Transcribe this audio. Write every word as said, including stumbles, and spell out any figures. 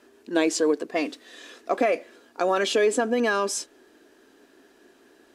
nicer with the paint. Okay, I want to show you something else.